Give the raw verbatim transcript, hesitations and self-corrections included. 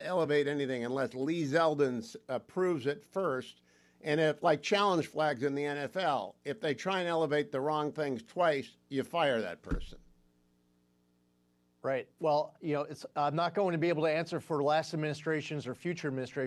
elevate anything unless Lee Zeldin approves it first. And if, like challenge flags in the N F L, if they try and elevate the wrong things twice, you fire that person. Right. Well, you know, it's, I'm not going to be able to answer for last administrations or future administrations.